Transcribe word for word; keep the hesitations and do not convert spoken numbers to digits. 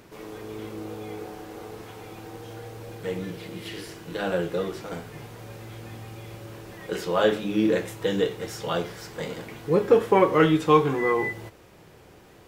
Maybe you just you gotta let it go, son. It's life. You extended its lifespan. What the fuck are you talking about?